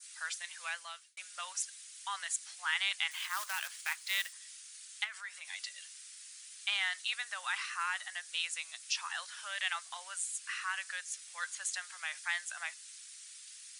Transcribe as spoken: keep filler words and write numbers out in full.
person who I love the most on this planet, and how that affected everything I did. And even though I had an amazing childhood and I've always had a good support system from my friends and my